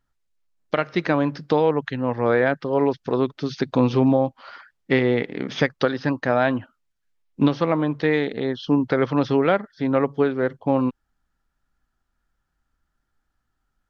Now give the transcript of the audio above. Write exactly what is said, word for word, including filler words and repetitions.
Prácticamente todo lo que nos rodea, todos los productos de consumo eh, se actualizan cada año. No solamente es un teléfono celular, sino lo puedes ver con